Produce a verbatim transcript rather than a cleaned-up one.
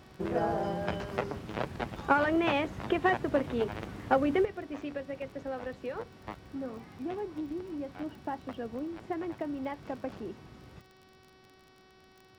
Hola, Agnès, què fas tu per aquí? Avui també participes d'aquesta celebració? No, jo vaig llegir i els meus passos avui s'han encaminat cap aquí.